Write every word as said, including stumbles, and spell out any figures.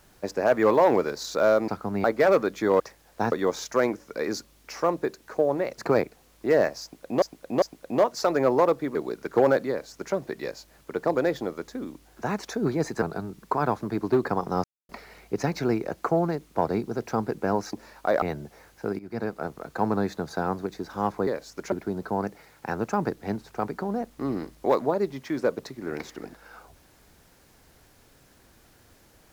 Nice to have you along with us. Um, Stuck on the... I gather that your that... your strength is trumpet cornet. It's correct. Yes, not not not something a lot of people with. The cornet, yes. The trumpet, yes. But a combination of the two. That's true. Yes, it's and, and quite often people do come up and ask. It's actually a cornet body with a trumpet bell in, so that you get a, a, a combination of sounds which is halfway yes, the tr- between the cornet and the trumpet. Hence, the trumpet cornet. Mm. Why, why did you choose that particular instrument?